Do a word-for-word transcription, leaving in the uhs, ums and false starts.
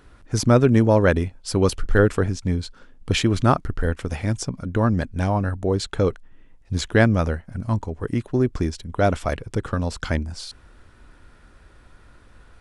His mother knew already, so was prepared for his news, but she was not prepared for the handsome adornment now on her boy's coat, and his grandmother and uncle were equally pleased and gratified at the colonel's kindness.